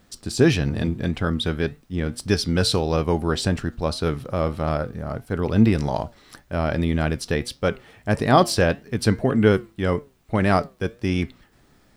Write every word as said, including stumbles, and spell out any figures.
decision in, in terms of it, you know, its dismissal of over a century plus of, of uh, uh, federal Indian law uh, in the United States. But at the outset, it's important to, you know, point out that the